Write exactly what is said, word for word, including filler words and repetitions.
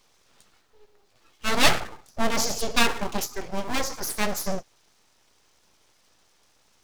Ara, la necessitat d'aquestes regles es fan sentir.